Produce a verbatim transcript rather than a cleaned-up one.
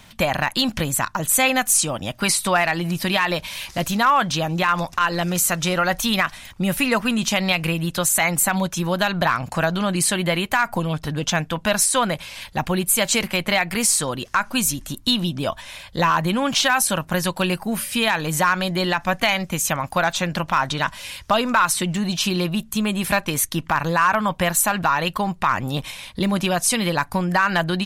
terra impresa al Sei Nazioni. E questo era l'editoriale Latina oggi. Andiamo al Messaggero Latina. Mio figlio quindicenne aggredito senza motivo dal branco, raduno di solidarietà con oltre duecento persone, la polizia cerca i tre aggressori, acquisiti i video. La denuncia, sorpreso con le cuffie all'esame della patente, siamo ancora a centropagina. Poi in basso i giudici, le vittime di Frateschi parlarono per salvare i compagni. Le motivazioni della condanna